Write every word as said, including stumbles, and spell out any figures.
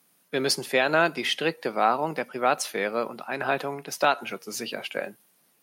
Wir müssen ferner die strikte Wahrung der Privatsphäre und Einhaltung des Datenschutzes sicherstellen.